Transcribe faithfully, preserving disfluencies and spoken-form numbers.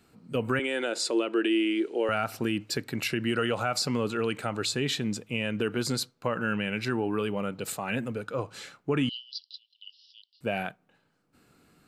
they'll bring in a celebrity or athlete to contribute, or you'll have some of those early conversations and their business partner or manager will really want to define it. And they'll be like, oh, what do you as a company think that